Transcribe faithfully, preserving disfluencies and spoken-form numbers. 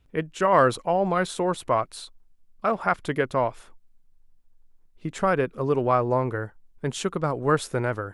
It jars all my sore spots. I'll have to get off." He tried it a little while longer, and shook about worse than ever.